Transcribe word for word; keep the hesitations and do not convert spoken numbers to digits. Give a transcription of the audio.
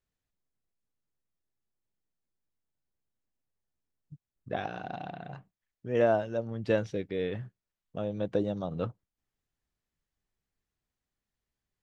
Ah, mira, dame un chance que mami me está llamando.